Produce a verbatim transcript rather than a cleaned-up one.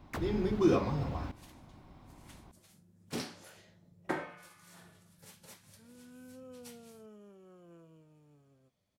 นี่มึงไม่เบื่อมั้งเหรอวะ